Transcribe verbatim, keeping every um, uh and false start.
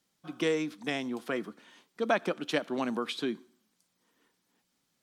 gave Daniel favor. Go back up to chapter one and verse two.